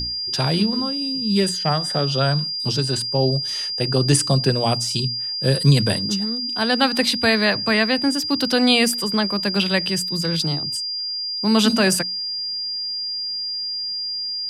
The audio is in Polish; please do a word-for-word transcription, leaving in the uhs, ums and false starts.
czaił, no i jest szansa, że, że zespołu tego dyskontynuacji nie będzie. Mhm. Ale nawet jak się pojawia, pojawia ten zespół, to to nie jest oznaką tego, że lek jest uzależniający. Bo może to jest...